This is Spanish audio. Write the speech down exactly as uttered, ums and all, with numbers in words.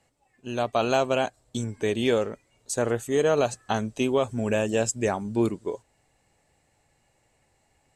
La palabra "interior" se refiere a las antiguas murallas de Hamburgo.